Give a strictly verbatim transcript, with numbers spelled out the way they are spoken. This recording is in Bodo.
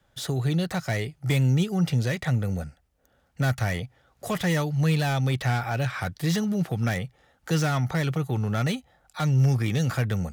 सौहैनो थाखाय बेंकनि उनथिंजाय थांदोंमोन, नाथाय खथायाव मैला-मैथा आरो हाद्रिजों बुंफबनाय गोजाम फाइलफोरखौ नुनानै आं मुगैनो ओंखारदोंमोन।